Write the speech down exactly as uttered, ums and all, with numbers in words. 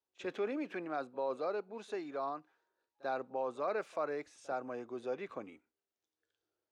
چطوری میتونیم از بازار بورس ایران در بازار فارکس سرمایه گذاری کنیم؟